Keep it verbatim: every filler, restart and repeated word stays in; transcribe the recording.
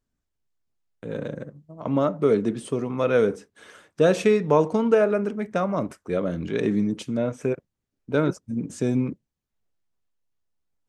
Ee, ama böyle de bir sorun var, evet. Ya şey, balkonu değerlendirmek daha mantıklı ya bence evin içindense. Değil mi? Senin, senin